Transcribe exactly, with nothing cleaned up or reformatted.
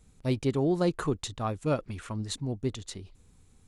They did all they could to divert me from this morbidity.